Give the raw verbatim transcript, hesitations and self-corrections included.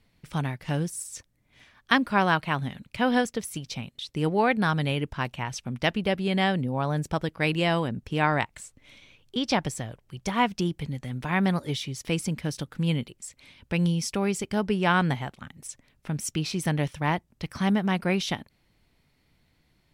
on our coasts. I'm Carlisle Calhoun, co-host of Sea Change, the award-nominated podcast from W W N O, New Orleans Public Radio, and P R X. Each episode, we dive deep into the environmental issues facing coastal communities, bringing you stories that go beyond the headlines, from species under threat to climate migration.